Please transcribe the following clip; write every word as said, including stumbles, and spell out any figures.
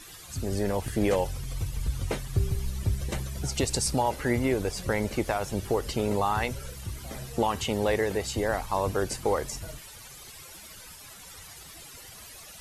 It's Mizuno feel. It's just a small preview of the spring two thousand fourteen line, launching later this year at Holabird Sports.